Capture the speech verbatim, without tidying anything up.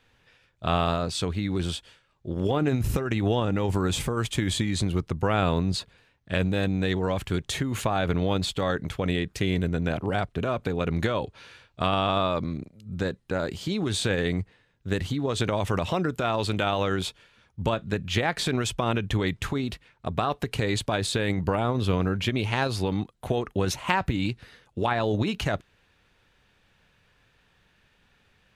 Uh, so he was one and thirty-one over his first two seasons with the Browns, and then they were off to a two five and one start in twenty eighteen, and then that wrapped it up. They let him go. Um, that uh, he was saying that he wasn't offered one hundred thousand dollars, but that Jackson responded to a tweet about the case by saying Browns owner Jimmy Haslam, quote, was happy while we kept